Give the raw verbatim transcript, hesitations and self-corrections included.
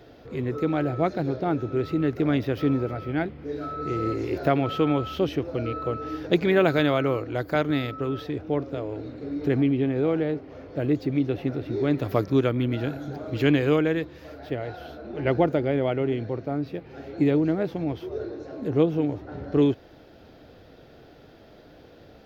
En el tema de las vacas no tanto, pero sí en el tema de inserción internacional eh, estamos, somos socios con, con... Hay que mirar la cadena de valor. La carne produce, exporta tres mil millones de dólares, la leche mil doscientos cincuenta, factura mil millones de dólares. O sea, es la cuarta cadena de valor y de importancia. Y de alguna manera somos, los dos somos productores.